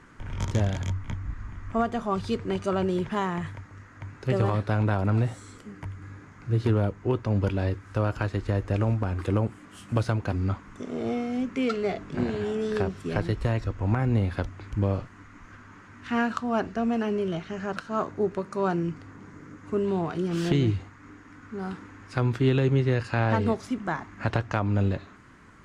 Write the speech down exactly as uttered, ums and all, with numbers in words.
จ้ะเพราะว่าเจ้าของคิดในกรณีผ่าถ้าเจ้าของต่างดาวน้ำเนี่ยได้คิดว่าอู้ต้องเบิดไรแต่ว่าค่าใช้จ่ายแต่โรงพยาบาลกับโรงบ่ซ้ำกันเนาะตื่นแหละครับค่าใช้จ่ายกับประมาณนี้ครับบ่ค่าคลอดต้องเป็นอันนี้แหละค่าคัดเข้าอุปกรณ์คุณหมออย่างนั้นฟรีเหรอซ้ำฟรีเลยมีแต่ค่าพันหกสิบบาทหัตถกรรมนั่นแหละ